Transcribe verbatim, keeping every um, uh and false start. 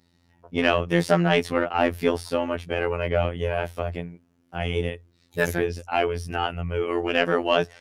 You know, there's some nights where I feel so much better when I go, yeah, I fucking, I ate it. Yes, because I was not in the mood or whatever it was.